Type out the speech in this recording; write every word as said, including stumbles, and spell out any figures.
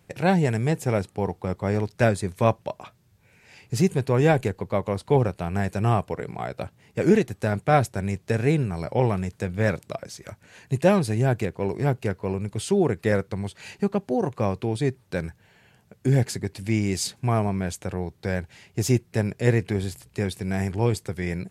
rähjäinen metsäläisporukka, joka ei ollut täysin vapaa. Ja sitten me tuolla jääkiekkokaukalossa kohdataan näitä naapurimaita ja yritetään päästä niiden rinnalle, olla niiden vertaisia. Niin tämä on se jääkiekkoilun, jääkiekkoilun niin kuin suuri kertomus, joka purkautuu sitten yhdeksänkymmentäviisi maailmanmestaruuteen ja sitten erityisesti tietysti näihin loistaviin